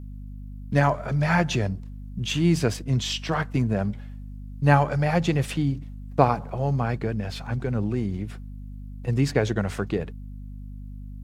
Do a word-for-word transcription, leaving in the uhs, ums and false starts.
Now imagine Jesus instructing them. Now imagine if he thought, oh my goodness, I'm going to leave, and these guys are going to forget.